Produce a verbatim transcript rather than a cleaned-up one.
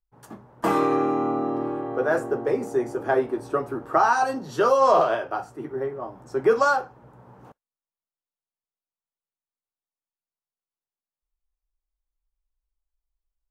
But that's the basics of how you can strum through Pride and Joy by Stevie Ray Vaughan. So good luck.